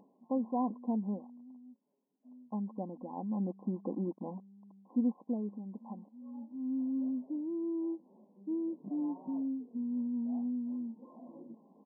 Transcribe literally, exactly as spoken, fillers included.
"Oh, Aunt, come here." And then again, on the Tuesday evening, she displays her independence.